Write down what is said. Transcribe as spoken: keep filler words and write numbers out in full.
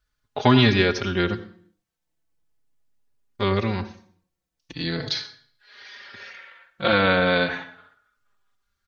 Konya diye hatırlıyorum. Doğru mu? İyi ver. Ee,